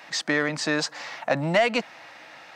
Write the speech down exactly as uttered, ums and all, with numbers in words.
experiences, and negative